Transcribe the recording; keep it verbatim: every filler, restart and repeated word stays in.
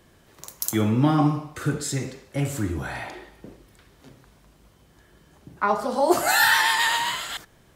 Your mum puts it everywhere. Alcohol?